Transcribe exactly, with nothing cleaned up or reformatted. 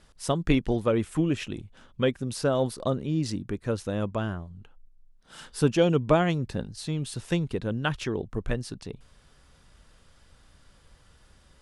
Some people very foolishly make themselves uneasy because they are bound. Sir Jonah Barrington seems to think it a natural propensity.